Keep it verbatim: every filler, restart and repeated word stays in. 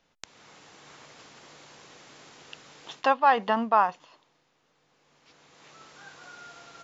вставай донбасс